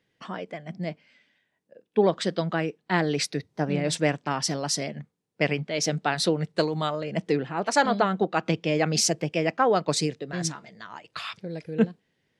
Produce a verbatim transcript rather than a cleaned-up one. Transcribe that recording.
haiten. Että ne tulokset on kai ällistyttäviä, mm. jos vertaa sellaiseen perinteisempään suunnittelumalliin, että ylhäältä sanotaan, mm. kuka tekee ja missä tekee ja kauanko siirtymään mm. saa mennä aikaa. Kyllä, kyllä.